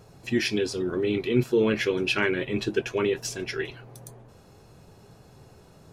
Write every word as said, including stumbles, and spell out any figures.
Confucianism remained influential in China into the twentieth century.